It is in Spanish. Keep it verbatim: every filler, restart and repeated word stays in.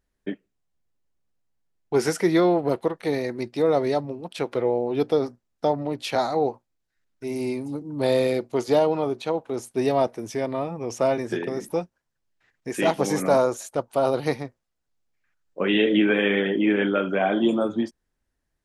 Sí. Pues es que yo me acuerdo que mi tío la veía mucho, pero yo ta- estaba muy chavo. Y me, pues ya uno de chavo, pues te llama la atención, ¿no? Los aliens y todo Sí, esto. Dice, sí, ah, pues sí cómo no. está, sí está padre. Oye, ¿y de, y de las de Alien has visto?